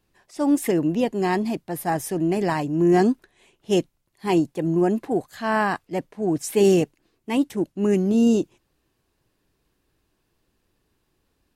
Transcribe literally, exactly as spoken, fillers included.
ส่งเสริมเวียกงานให้ประชาชนในหลายเมืองเฮ็ดให้จำนวนผู้ค้าและผู้เสพในทุกมื้อนี้